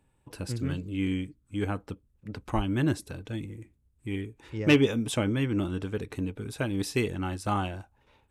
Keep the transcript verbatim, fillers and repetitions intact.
Testament, mm-hmm. you you have the the prime minister, don't you? You yeah. maybe I'm sorry, maybe not in the Davidic kingdom, but certainly we see it in Isaiah,